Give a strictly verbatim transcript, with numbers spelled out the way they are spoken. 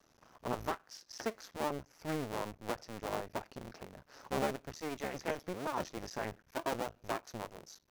on a VAX six one three one wet and dry vacuum cleaner, although the procedure is going to be largely the same for other VAX models.